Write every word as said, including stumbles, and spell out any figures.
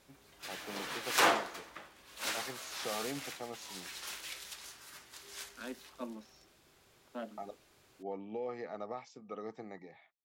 هتكون مدتك عامل كده اخر شهرين في خمس سنين. عايز تخلص فعلا. أنا والله انا بحسب درجات النجاح.